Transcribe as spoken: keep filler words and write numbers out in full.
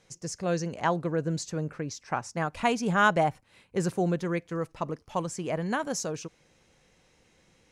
disclosing algorithms to increase trust. Now, Katie Harbath is a former director of public policy at another social